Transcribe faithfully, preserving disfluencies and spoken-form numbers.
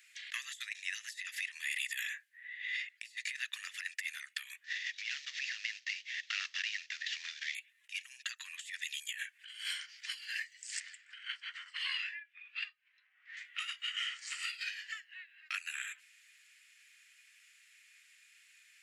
Toda su dignidad se afirma herida y se queda con la frente en alto, mirando fijamente a la parienta de su madre, que nunca conoció de niña. Ana.